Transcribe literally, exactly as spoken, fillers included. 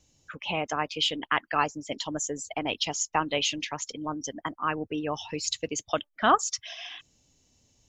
care dietitian at Guy's and Saint Thomas's N H S Foundation Trust in London, and I will be your host for this podcast.